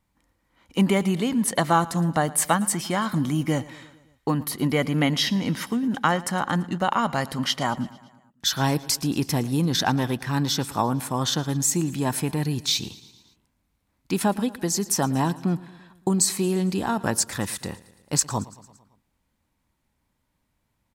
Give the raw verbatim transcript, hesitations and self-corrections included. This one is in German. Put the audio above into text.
in der die Lebenserwartung bei zwanzig Jahren liege und in der die Menschen im frühen Alter an Überarbeitung sterben, schreibt die italienisch-amerikanische Frauenforscherin Silvia Federici. Die Fabrikbesitzer merken, uns fehlen die Arbeitskräfte. Es kommt.